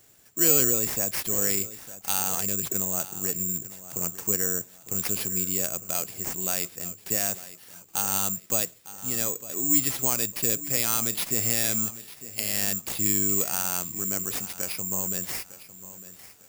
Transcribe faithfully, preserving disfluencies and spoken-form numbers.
Really, really sad story. Uh, I know there's been a lot written, put on Twitter, put on social media about his life and death. Um, but, you know, we just wanted to pay homage to him and to um, remember some special moments